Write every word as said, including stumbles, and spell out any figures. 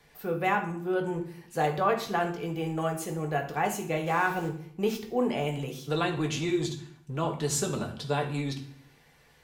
für werben würden, sei Deutschland in den neunzehnhundertdreißiger Jahren nicht unähnlich. The language used not dissimilar to that used